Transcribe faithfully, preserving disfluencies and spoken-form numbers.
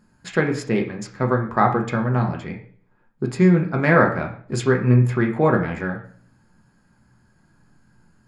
illustrated statements covering proper terminology. The tune America is written in three-quarter measure.